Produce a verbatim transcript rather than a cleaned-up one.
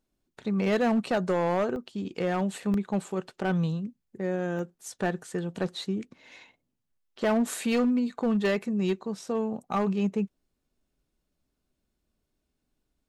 Primeiro, é um que adoro, que é um filme conforto pra mim, é, espero que seja pra ti, que é um filme com Jack Nicholson, Alguém Tem